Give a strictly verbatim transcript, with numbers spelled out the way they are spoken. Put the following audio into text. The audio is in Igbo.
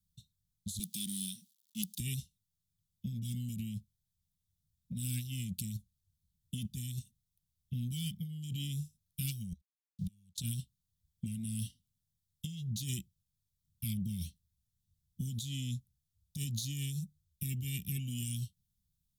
zụtara ite mgba mmiri n'ahịa Eke. Ite mgba mmiri ahụ dị ọcha mana ije agwa ojii tejie ebe elu ya.